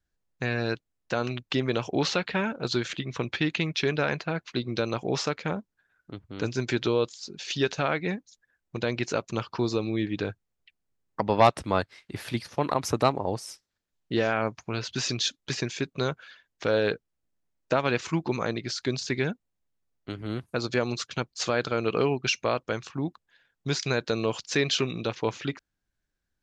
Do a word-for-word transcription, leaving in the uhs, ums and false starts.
Äh, Dann gehen wir nach Osaka, also wir fliegen von Peking, chillen da einen Tag, fliegen dann nach Osaka. Mhm. Dann sind wir dort vier Tage und dann geht's ab nach Koh Samui wieder. Aber warte mal, ihr fliegt von Amsterdam aus? Ja, Bruder, das ist bisschen, bisschen fit, ne? Weil da war der Flug um einiges günstiger. Mhm. Also wir haben uns knapp zweihundert, dreihundert Euro gespart beim Flug, müssen halt dann noch zehn Stunden davor fliegen.